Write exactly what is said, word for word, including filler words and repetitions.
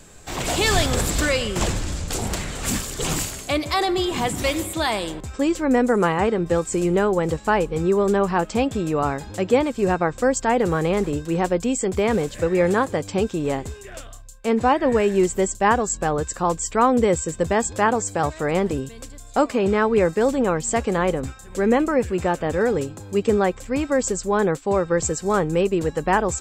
Killing spree! An enemy has been slain. Please remember my item build so you know when to fight and you will know how tanky you are. Again, if you have our first item on Andy, we have a decent damage but we are not that tanky yet. And by the way, use this battle spell, it's called Strong. This is the best battle spell for Andy. Okay, now we are building our second item. Remember, if we got that early, we can like three versus one or four versus one maybe with the battle spell.